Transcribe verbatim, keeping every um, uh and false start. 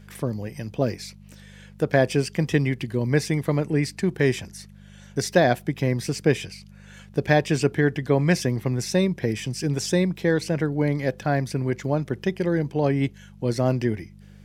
firmly in place. The patches continued to go missing from at least two patients. The staff became suspicious. The patches appeared to go missing from the same patients in the same care center wing at times in which one particular employee was on duty.